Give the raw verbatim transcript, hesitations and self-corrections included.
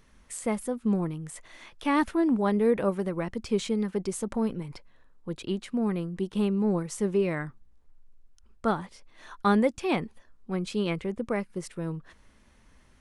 Excessive mornings. Catherine wondered over the repetition of a disappointment, which each morning became more severe. But on the tenth, when she entered the breakfast room,